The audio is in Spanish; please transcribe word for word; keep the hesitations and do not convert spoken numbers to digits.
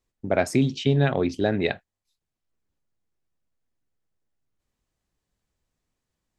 ¿Brasil, China o Islandia?